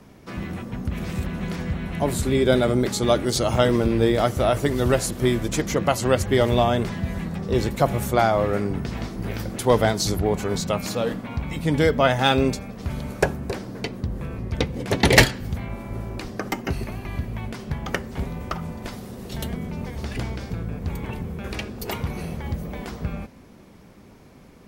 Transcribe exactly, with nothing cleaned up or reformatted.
Obviously you don't have a mixer like this at home, and the I, th I think the recipe, the chip shop batter recipe online, is a cup of flour and twelve ounces of water and stuff, so you can do it by hand.